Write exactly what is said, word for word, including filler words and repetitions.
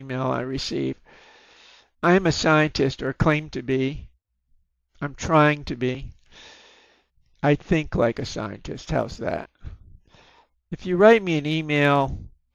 email I receive. I am a scientist, or claim to be. I'm trying to be. I think like a scientist. How's that? If you write me an email